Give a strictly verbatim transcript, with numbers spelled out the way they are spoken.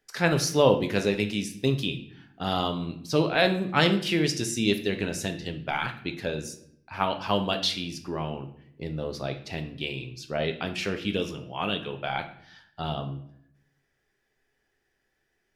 it's kind of slow because I think he's thinking. Um, so I'm I'm curious to see if they're going to send him back because how how much he's grown in those like ten games, right? I'm sure he doesn't want to go back. Um,